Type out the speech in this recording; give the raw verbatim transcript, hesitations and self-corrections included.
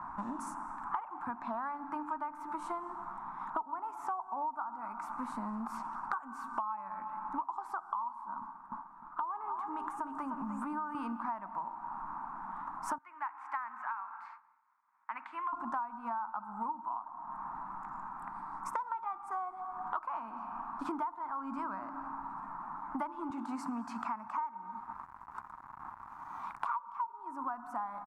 I didn't prepare anything for the exhibition, but when I saw all the other exhibitions, I got inspired. They were all so awesome. I wanted to make something really incredible, something that stands out. And I came up with the idea of a robot. So then my dad said, okay, you can definitely do it. And then he introduced me to Khan Academy. Khan Academy is a website